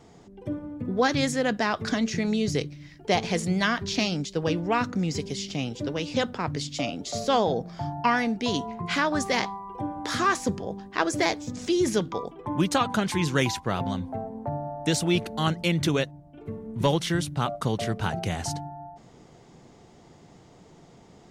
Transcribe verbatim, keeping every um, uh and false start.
What is it about country music that has not changed the way rock music has changed, the way hip hop has changed, soul, R and B? How is that possible? How is that feasible? We talk country's race problem. This week on Into It, Vulture's Pop Culture Podcast.